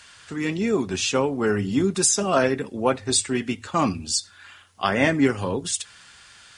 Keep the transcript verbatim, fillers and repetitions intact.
History and You, the show where you decide what history becomes. I am your host,